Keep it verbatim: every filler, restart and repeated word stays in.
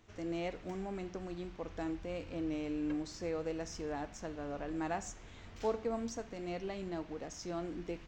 tener un momento muy importante en el Museo de la Ciudad Salvador Almaraz, porque vamos a tener la inauguración de